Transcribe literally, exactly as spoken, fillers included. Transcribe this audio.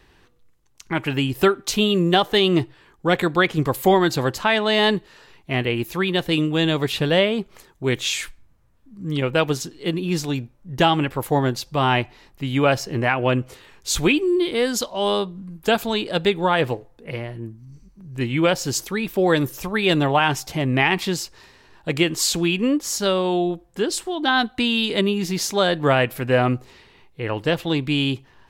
After the thirteen nothing record-breaking performance over Thailand and a three nothing win over Chile, which, you know, that was an easily dominant performance by the U S in that one. Sweden is uh, definitely a big rival, and the U S is three four and three in their last ten matches against Sweden, so this will not be an easy sled ride for them. It'll definitely be